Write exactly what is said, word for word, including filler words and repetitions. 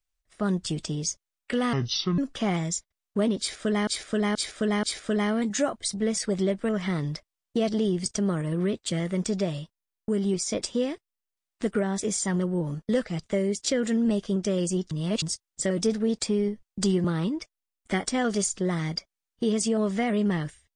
fond duties, gladsome cares, when each full hour, full hour, full hour, full hour drops bliss with liberal hand, yet leaves tomorrow richer than today. Will you sit here? The grass is summer warm. Look at those children making daisy chains, so did we too, do you mind? That eldest lad, he has your very mouth.